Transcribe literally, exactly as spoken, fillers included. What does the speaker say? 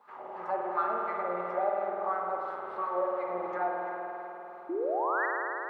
Inside your mind, you're going to be driving your car much slower. You're going to be driving